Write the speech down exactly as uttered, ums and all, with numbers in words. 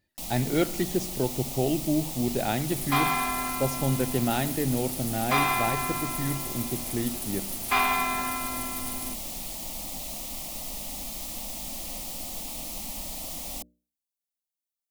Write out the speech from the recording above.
Ein örtliches Protokollbuch wurde eingeführt, das von der Gemeinde Norderney weitergeführt und gepflegt wird.